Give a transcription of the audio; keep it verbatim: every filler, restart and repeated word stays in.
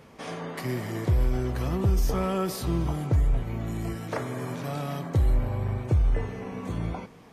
Kerala